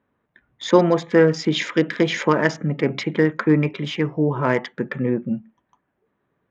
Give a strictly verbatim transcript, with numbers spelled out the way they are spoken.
So musste sich Friedrich vorerst mit dem Titel „königliche Hoheit“ begnügen.